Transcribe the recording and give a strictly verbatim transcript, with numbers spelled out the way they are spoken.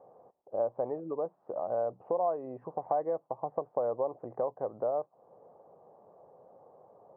آآ فنزلوا بس آآ بسرعة يشوفوا حاجة، فحصل فيضان في الكوكب ده